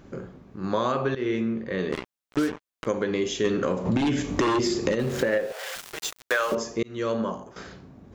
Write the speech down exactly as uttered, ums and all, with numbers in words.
marbling, and a good combination of beef taste and fat which melts in your mouth.